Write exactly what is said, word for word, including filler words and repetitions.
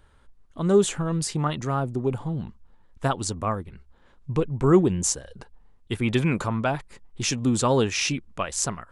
On those terms, he might drive the wood home. That was a bargain. But Bruin said if he didn't come back, he should lose all his sheep by summer.